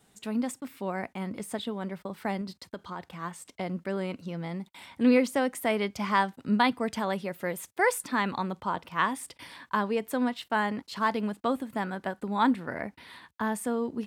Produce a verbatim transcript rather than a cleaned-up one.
joined us before and is such a wonderful friend to the podcast and brilliant human. And we are so excited to have Mike Wartella here for his first time on the podcast. Uh, we had so much fun chatting with both of them about The Wanderer. Uh, so we